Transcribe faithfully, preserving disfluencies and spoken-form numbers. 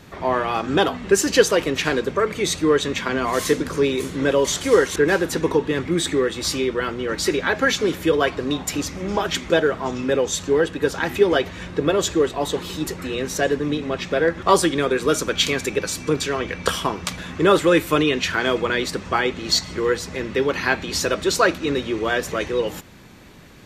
are uh, metal. This is just like in China. The barbecue skewers in China are typically metal skewers. They're not the typical bamboo skewers you see around New York City. I personally feel like the meat tastes much better on metal skewers because I feel like the metal skewers also heat the inside of the meat much better. Also, you know, there's less of a chance to get a splinter on your tongue. You know, it's really funny in China when I used to buy these skewers and they would have these set up just like in the U S, like a little